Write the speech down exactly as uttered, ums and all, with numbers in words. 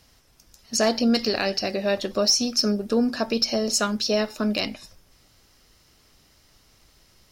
Seit dem Mittelalter gehörte Bossy zum Domkapitel Saint-Pierre von Genf.